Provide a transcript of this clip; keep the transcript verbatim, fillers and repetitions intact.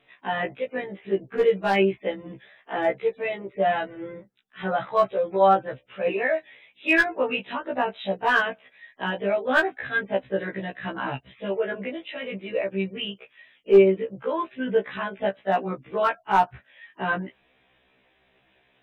uh, different good advice and uh, different um, halachot or laws of prayer. Here, when we talk about Shabbat, uh, there are a lot of concepts that are going to come up. So what I'm going to try to do every week is go through the concepts that were brought up um,